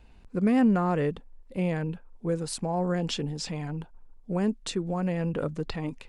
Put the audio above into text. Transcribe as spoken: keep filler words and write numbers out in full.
The man nodded and, with a small wrench in his hand, went to one end of the tank.